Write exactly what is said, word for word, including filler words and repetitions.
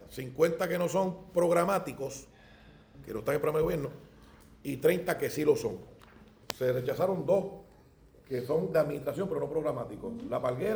cincuenta que no son programáticos, que no están en el programa de gobierno, y treinta que sí lo son. Se rechazaron dos que son de administración pero no programáticos. La Palguera